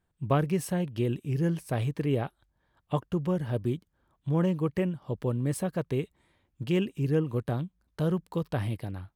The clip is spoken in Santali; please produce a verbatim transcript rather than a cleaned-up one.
ᱵᱟᱨᱜᱮᱥᱟᱭ ᱜᱮᱞ ᱤᱨᱟᱹᱞ ᱥᱟᱹᱦᱤᱛ ᱨᱮᱭᱟᱜ ᱚᱠᱴᱳᱵᱚᱨ ᱦᱟᱹᱵᱤᱡ ᱢᱚᱬᱮ ᱜᱚᱴᱮᱱ ᱦᱚᱯᱚᱱ ᱢᱮᱥᱟ ᱠᱟᱛᱮ ᱜᱮᱞ ᱤᱨᱟᱹᱞ ᱜᱚᱴᱟᱝ ᱛᱟᱹᱨᱩᱵ ᱠᱚ ᱛᱟᱦᱮᱸ ᱠᱟᱱᱟ ᱾